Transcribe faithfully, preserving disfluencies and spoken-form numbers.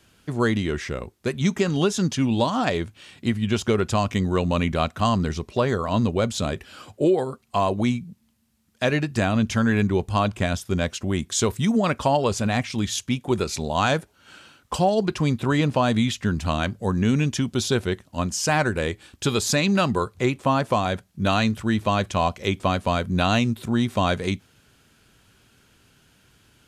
radio show that you can listen to live if you just go to talking real money dot com. There's a player on the website, or uh, we edit it down and turn it into a podcast the next week. So if you want to call us and actually speak with us live, call between three and five Eastern Time or noon and two Pacific on Saturday to the same number, eight five five, nine three five, talk, eight five five, nine three five, eight